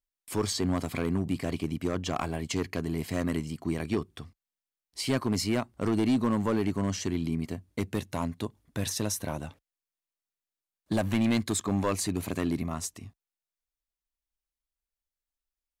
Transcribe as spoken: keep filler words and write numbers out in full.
Forse nuota fra le nubi cariche di pioggia alla ricerca delle effemere di cui era ghiotto. Sia come sia, Roderigo non volle riconoscere il limite e pertanto perse la strada. L'avvenimento sconvolse i due fratelli rimasti.